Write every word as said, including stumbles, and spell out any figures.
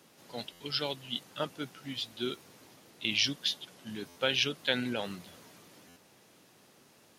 compte aujourd'hui un peu plus de et jouxte le Pajottenland.